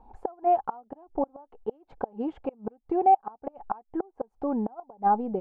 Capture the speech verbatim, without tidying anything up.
સૌને આગ્રહપૂર્વક એ જ કહીશ કે મૃત્યુને આપણે આટલું સસ્તું ન બનાવી દે.